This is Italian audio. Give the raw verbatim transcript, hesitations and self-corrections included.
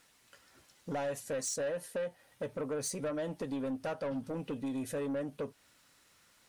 La F S F è progressivamente diventata un punto di riferimento